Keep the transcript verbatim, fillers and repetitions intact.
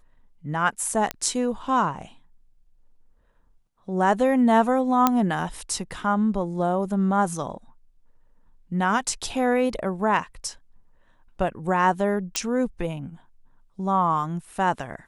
not set too high. Leather never long enough to come below the muzzle, not carried erect, but rather drooping, long feather.